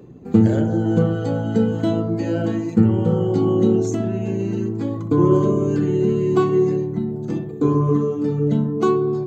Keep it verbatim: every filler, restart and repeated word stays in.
Cambia i nostri cuori, tuo cuore.